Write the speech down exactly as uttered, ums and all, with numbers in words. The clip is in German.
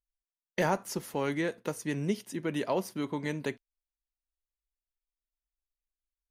Er hat zur Folge, dass wir nichts über die Auswirkungen der